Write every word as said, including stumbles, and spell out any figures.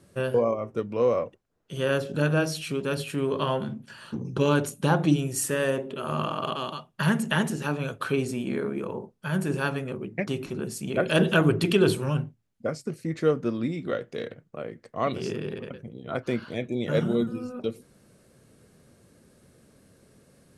Yeah. blowout after blowout. Yes, that that's true. That's true. Um, but that being said, uh, Ant Ant is having a crazy year, yo. Ant is having a ridiculous year That's the and a ridiculous run. that's the future of the league right there. Like honestly, in my Yeah. opinion. I think Anthony Edwards is Uh, the